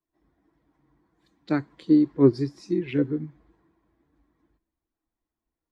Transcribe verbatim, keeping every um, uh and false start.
w takiej pozycji, żebym